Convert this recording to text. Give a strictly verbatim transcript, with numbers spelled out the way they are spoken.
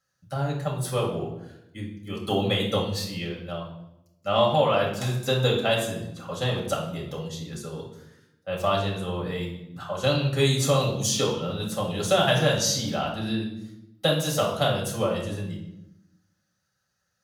大概看不出来我有有多没东西了，你知道吗？然后后来就是真的开始好像有长点东西的时候，才发现说，哎、欸，好像可以穿无袖，然后就穿无袖，虽然还是很细啦，就是但至少看得出来，就是你